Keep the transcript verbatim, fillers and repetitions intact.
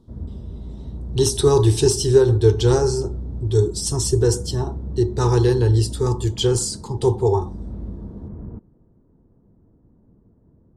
L'histoire du festival de jazz de Saint-Sébastien est parallèle à l'histoire du jazz contemporain.